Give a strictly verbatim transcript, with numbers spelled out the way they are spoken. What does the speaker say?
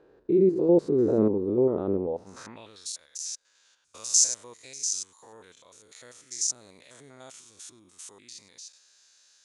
It also resembles the lower animal. From other sects, thus several cases recorded of it carefully selling every mouthful of food before eating it.